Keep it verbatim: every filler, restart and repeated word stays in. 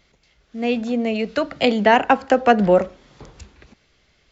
найди на ютуб эльдар автоподбор